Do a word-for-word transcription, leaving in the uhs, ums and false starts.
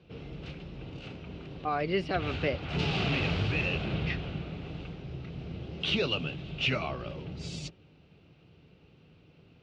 Oh, I just have a bit. Kilimanjaro.